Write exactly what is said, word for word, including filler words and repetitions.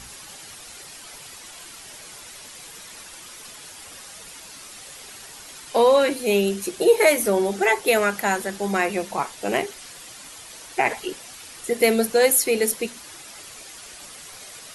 Ô, gente, em resumo, para que uma casa com mais de um quarto, né? Para quê? Se temos dois filhos pequenos.